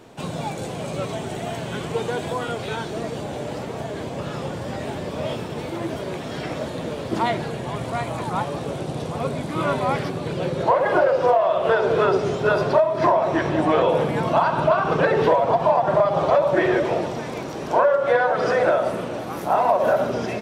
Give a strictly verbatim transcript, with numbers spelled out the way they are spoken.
Hey, on practice, right? Hope you're good, Mark. Look at this, uh, this, this, this tow truck, if you will. Not, not the big truck. I'm talking about the tow vehicle. Where have you ever seen a, I don't know if that's a